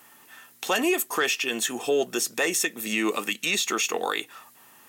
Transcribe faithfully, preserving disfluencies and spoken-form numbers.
Plenty of Christians who hold this basic view of the Easter story